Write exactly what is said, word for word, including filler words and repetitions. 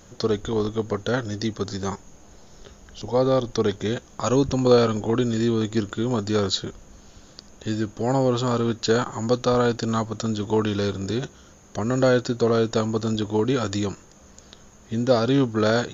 துறைக்கு ஒதுக்கப்பட்ட நிதி பற்றி தான். சுகாதாரத்துறைக்கு அறுபத்தொம்பதாயிரம் கோடி நிதி ஒதுக்கியிருக்கு மத்திய அரசு. இது போன வருஷம் அறிவித்த ஐம்பத்தாறாயிரத்தி நாற்பத்தஞ்சு கோடியிலிருந்து பன்னெண்டாயிரத்தி தொள்ளாயிரத்தி ஐம்பத்தஞ்சு கோடி அதிகம். இந்த அறிவிப்பில்